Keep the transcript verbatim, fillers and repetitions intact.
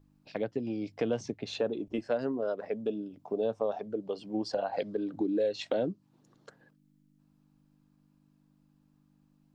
الحاجات الكلاسيك الشرقي دي فاهم. انا بحب الكنافه، بحب البسبوسه، بحب الجلاش فاهم.